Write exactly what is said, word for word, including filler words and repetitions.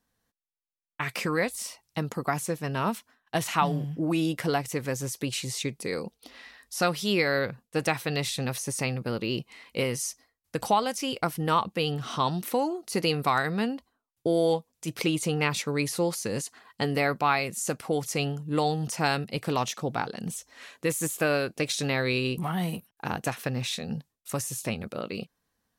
accurate and progressive enough as how mm. we collective as a species should do. So here, the definition of sustainability is the quality of not being harmful to the environment or depleting natural resources, and thereby supporting long-term ecological balance. This is the dictionary right. uh, definition for sustainability.